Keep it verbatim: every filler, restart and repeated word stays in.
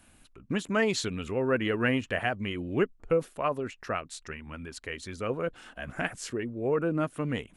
But Miss Mason has already arranged to have me whip her father's trout stream when this case is over, and that's reward enough for me.